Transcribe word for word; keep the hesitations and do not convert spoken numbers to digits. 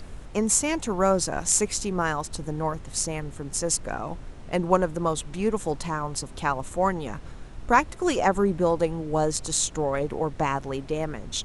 In Santa Rosa, sixty miles to the north of San Francisco, and one of the most beautiful towns of California, practically every building was destroyed or badly damaged.